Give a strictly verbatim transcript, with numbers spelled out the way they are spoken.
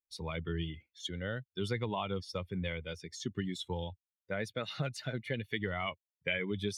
to library sooner. There's like a lot of stuff in there that's like super useful that I spent a lot of time trying to figure out that it would just